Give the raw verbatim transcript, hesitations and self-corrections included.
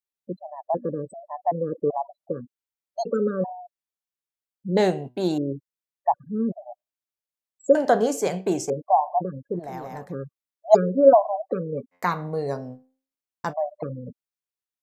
พิจารณาก็คือดูจากกันยาตุลาพฤศจิกายนประมาณหนึ่งปีกับห้าเดือนซึ่งตอนนี้เสียงปี่เสียงกลองก็ดังขึ้นแล้วนะคะอย่างที่เรารู้กันเนี่ยการเมืองอเมริกัน